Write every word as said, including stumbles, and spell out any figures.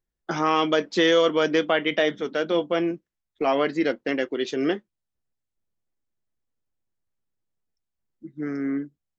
हाँ, बच्चे और बर्थडे पार्टी टाइप्स होता है तो अपन फ्लावर्स ही रखते हैं डेकोरेशन में। हम्म।